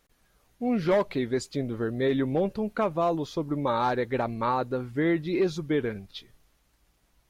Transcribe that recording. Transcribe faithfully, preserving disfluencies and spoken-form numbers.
Um jóquei vestindo vermelho monta um cavalo sobre uma área gramada verde exuberante.